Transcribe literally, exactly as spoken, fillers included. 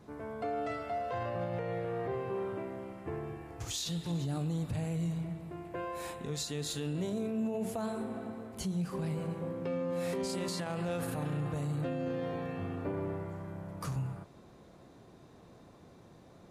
不是不要你陪，有些事你无法体会，卸下了防备，